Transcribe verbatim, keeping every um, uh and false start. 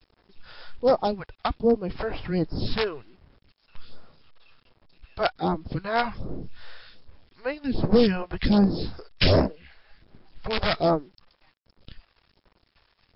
Well, I would upload my first raid soon. But, um, for now, I'm making this video because, for the, um,